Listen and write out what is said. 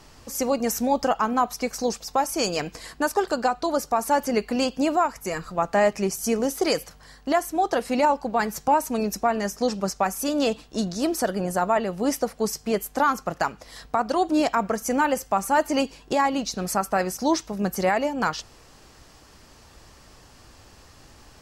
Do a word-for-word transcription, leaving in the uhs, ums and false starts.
Сегодня смотр анапских служб спасения. Насколько готовы спасатели к летней вахте? Хватает ли сил и средств? Для смотра филиал «Кубань-Спас», муниципальная служба спасения и ГИМС организовали выставку спецтранспорта. Подробнее об арсенале спасателей и о личном составе служб в материале «Наш».